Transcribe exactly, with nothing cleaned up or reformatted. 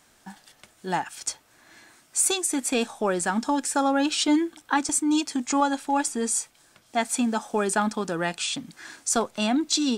left. Since it's a horizontal acceleration, I just need to draw the forces that's in the horizontal direction. So mg